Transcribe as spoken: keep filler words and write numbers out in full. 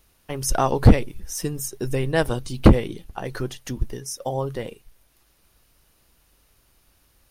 Times are okay, since they never decay. I could do this all day.